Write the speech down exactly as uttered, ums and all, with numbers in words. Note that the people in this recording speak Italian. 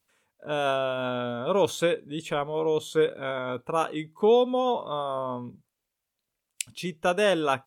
eh, rosse, diciamo rosse, eh, tra il Como, eh, Cittadella